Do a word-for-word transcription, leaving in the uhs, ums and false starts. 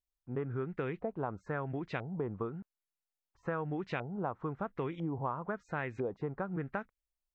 nên hướng tới cách làm S E O mũ trắng bền vững. S E O mũ trắng là phương pháp tối ưu hóa website dựa trên các nguyên tắc